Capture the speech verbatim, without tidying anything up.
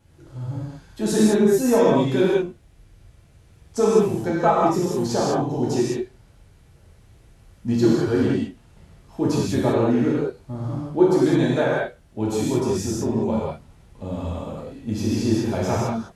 就是因为只要你跟政府、跟大地政府相互勾结，你就可以获取最大的利润。我九零年代我去过几次东莞，呃，一些一些台商。